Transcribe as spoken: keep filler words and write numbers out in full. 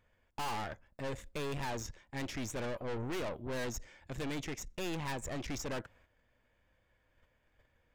R, if A has entries that are all real, whereas if the matrix A has entries that are